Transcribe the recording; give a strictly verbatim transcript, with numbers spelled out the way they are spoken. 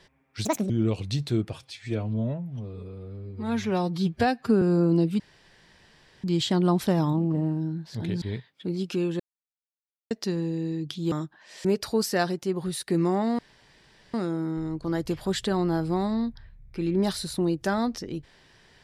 Je sais pas ce que vous leur dites particulièrement. Euh... Moi, je leur dis pas qu'on a vu des chiens de l'enfer. Hein. Okay, okay. Je dis que je... euh, qu'il y a un métro s'est arrêté brusquement, euh, qu'on a été projeté en avant, que les lumières se sont éteintes et